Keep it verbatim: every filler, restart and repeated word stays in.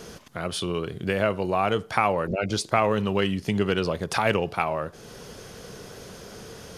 Absolutely. They have a lot of power, not just power in the way you think of it as like a title power.